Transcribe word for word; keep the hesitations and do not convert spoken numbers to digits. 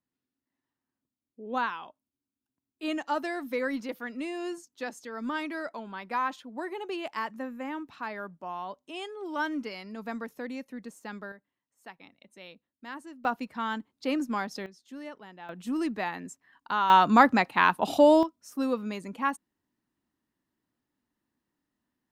Wow. In other very different news, just a reminder, oh my gosh, we're going to be at the Vampire Ball in London, November thirtieth through December second. It's a massive BuffyCon. James Marsters, Juliet Landau, Julie Benz, uh, Mark Metcalf, a whole slew of amazing cast.